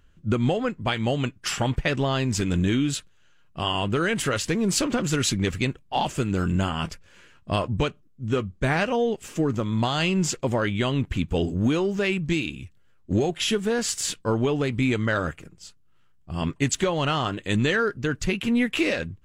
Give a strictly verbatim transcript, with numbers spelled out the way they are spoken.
the moment-by-moment Trump headlines in the news, uh, they're interesting, and sometimes they're significant. Often they're not. Uh, but the battle for the minds of our young people, will they be woke-chivists or will they be Americans? Um, it's going on, and they're they're taking your kid